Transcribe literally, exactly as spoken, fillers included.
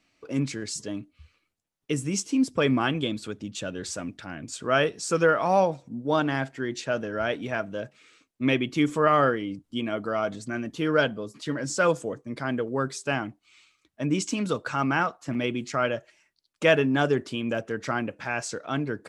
interesting is these teams play mind games with each other sometimes, right? So they're all one after each other, right? You have the maybe two Ferrari, you know, garages, and then the two Red Bulls, two, and so forth, and kind of works down. And these teams will come out to maybe try to get another team that they're trying to pass or undercut.